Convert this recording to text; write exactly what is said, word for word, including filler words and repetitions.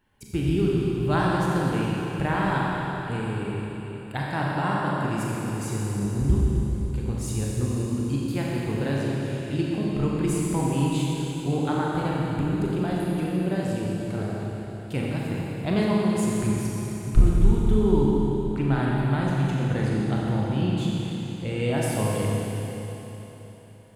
Esse período vale também para é, acabar com a crise que acontecia no mundo, que acontecia no mundo e que afetou o Brasil. Ele comprou principalmente a matéria bruta que mais vendia no Brasil, claro, que era o café. É a mesma coisa que você pensa. O produto primário que mais vende no Brasil atualmente é a soja.